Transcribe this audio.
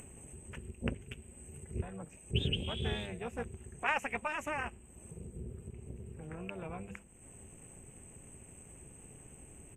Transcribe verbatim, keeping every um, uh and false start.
¡Mate, Joseph! ¡Pasa, qué pasa! Saludando a la banda.